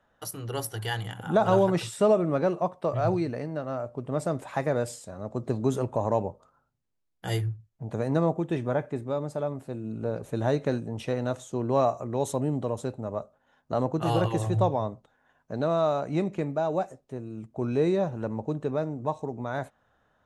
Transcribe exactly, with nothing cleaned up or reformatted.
اصلا دراستك يعني لا ولا هو حتى؟ مش صلة بالمجال اكتر قوي، مم. لان انا كنت مثلا في حاجة، بس يعني انا كنت في جزء الكهرباء. ايوه. انت فا- انما ما كنتش بركز بقى مثلا في ال... في الهيكل الانشائي نفسه، اللي هو اللي هو صميم دراستنا بقى. لا ما كنتش اه بركز فيه اه. طبعا. انما يمكن بقى وقت الكلية لما كنت بن بخرج معاه